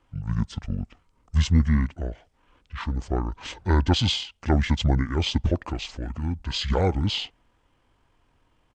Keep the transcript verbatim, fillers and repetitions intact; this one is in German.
Und wie geht's dir, Tod? Wie es mir geht? Ach, die schöne Frage. Äh, das ist, glaube ich, jetzt meine erste Podcast-Folge des Jahres.